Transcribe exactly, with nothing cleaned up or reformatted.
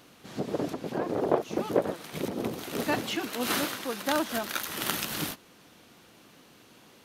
Как чудо, как чудо, вот Господь дал же